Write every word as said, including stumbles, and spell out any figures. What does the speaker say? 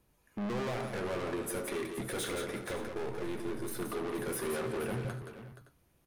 Nola ebalua ditzake ikasgelatik kanpo egiten dituzuen komunikazio jarduerak?